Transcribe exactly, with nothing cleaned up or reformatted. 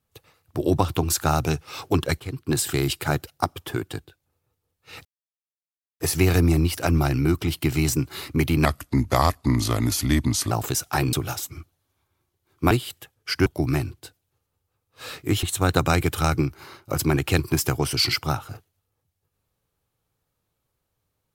Beobachtungsgabe und Erkenntnisfähigkeit abtötet. Es wäre mir nicht einmal möglich gewesen, mir die nackten Daten seines Lebenslaufes einzulassen. Nicht Dokument. Ich nichts weiter beigetragen als meine Kenntnis der russischen Sprache.